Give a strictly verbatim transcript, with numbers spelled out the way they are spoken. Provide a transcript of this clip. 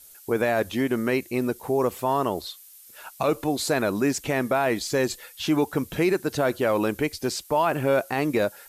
where they are due to meet in the quarterfinals. Opal Centre Liz Cambage says she will compete at the Tokyo Olympics despite her anger